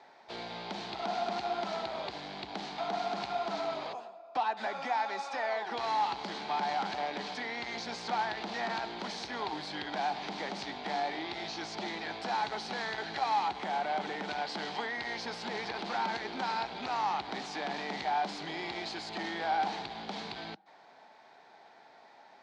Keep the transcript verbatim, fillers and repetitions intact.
Под ногами стекло, ты мое электричество, не отпущу тебя категорически, не так уж легко. Корабли наши вычислить, отправить на дно, ведь они космические.